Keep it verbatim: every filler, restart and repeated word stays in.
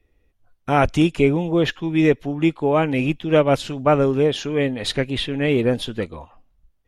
Haatik, egungo eskubide publikoan egitura batzuk badaude zuen eskakizunei erantzuteko.